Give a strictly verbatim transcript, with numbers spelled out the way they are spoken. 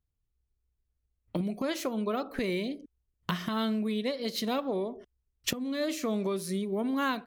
Omu kweshongora kwe ahangwire ekirabo ky'omweshongozi w'omwaka